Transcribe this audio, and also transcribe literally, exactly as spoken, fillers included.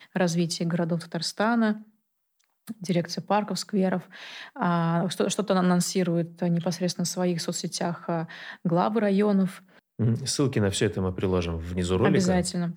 развития городов Татарстана, дирекция парков, скверов. Что-то анонсирует непосредственно в своих соцсетях главы районов. Ссылки на все это мы приложим внизу ролика. Обязательно.